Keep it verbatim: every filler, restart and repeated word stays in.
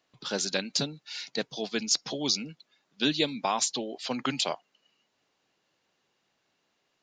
Präsidenten der Provinz Posen William Barstow von Guenther.